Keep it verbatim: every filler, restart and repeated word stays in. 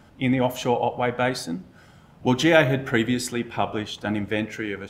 in the offshore Otway Basin? Well, G A had previously published an inventory of